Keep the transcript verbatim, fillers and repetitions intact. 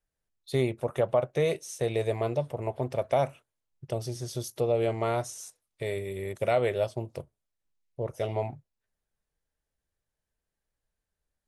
Sí, porque aparte se le demanda por no contratar. Entonces eso es todavía más eh, grave el asunto. Porque al momento...